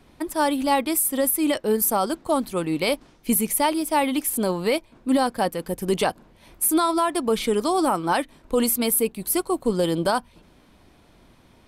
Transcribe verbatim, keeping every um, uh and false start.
tarihlerde sırasıyla ön sağlık kontrolüyle fiziksel yeterlilik sınavı ve mülakata katılacak. Sınavlarda başarılı olanlar polis meslek yüksekokullarında